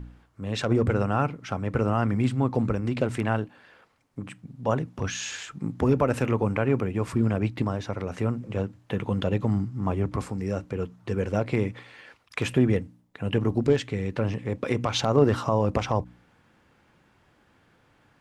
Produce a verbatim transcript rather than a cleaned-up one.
Me he sabido perdonar, o sea, me he perdonado a mí mismo y comprendí que al final, vale, pues puede parecer lo contrario, pero yo fui una víctima de esa relación, ya te lo contaré con mayor profundidad, pero de verdad que, que estoy bien, que no te preocupes, que he, trans- he- he pasado, he dejado, he pasado